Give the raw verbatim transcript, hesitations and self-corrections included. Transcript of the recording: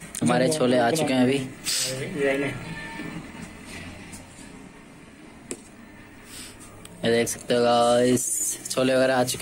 हमारे छोले आ चुके हैं अभी। ये देख सकते हो गाइस, छोले वगैरह आ चुके हैं।